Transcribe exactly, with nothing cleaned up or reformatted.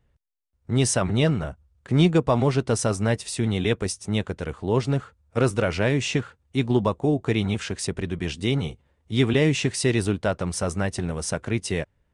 Несомненно, книга поможет осознать всю нелепость некоторых ложных, раздражающих и глубоко укоренившихся предубеждений, являющихся результатом сознательного сокрытия